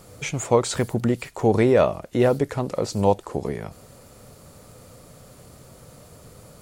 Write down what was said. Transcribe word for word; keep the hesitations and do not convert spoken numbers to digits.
Volksrepublik Korea, eher bekannt als Nordkorea.